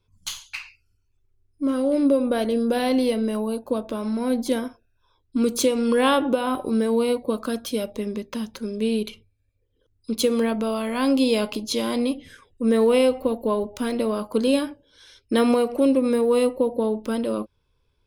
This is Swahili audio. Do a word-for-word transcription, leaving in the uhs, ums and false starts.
Maumbo mbalimbali yamewekwa pamoja. Mche mraba umewekwa kati ya pembe tatu mbili. Mche mraba wa rangi ya kijani umewekwa kwa upande wa kulia na mwekundu umewekwa kwa upande wa